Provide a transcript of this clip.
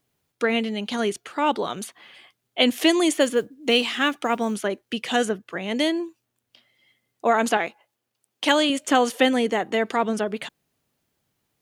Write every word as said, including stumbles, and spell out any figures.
Brandon and Kelly's problems. And Finley says that they have problems like because of Brandon. Or I'm sorry, Kelly tells Finley that their problems are because